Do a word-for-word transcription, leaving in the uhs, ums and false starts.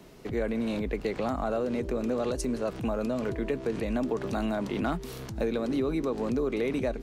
அப்படின்னு நீங்கள் என்கிட்ட கேட்கலாம். அதாவது நேற்று வந்து வரலட்சுமி சரத்குமார் வந்து அவங்களோட ட்விட்டர் பேஜில் என்ன போட்டிருந்தாங்க அப்படின்னா, அதில் வந்து யோகி பாபு வந்து ஒரு லேடி கேரக்டர்